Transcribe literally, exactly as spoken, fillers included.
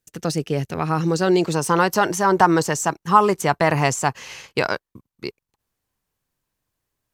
tosi kiehtova hahmo. Se on niin kuin sä sanoit, se on, se on tämmöisessä hallitsijaperheessä, jo,